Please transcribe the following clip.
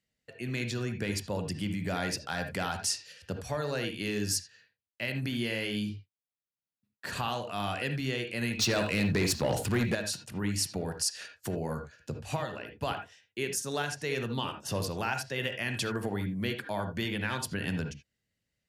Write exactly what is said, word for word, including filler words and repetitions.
in Major League Baseball to give you guys. I've got the parlay is N B A, uh, N B A, N H L, and baseball. Three bets, three sports for the parlay. But it's the last day of the month, so it's the last day to enter before we make our big announcement and the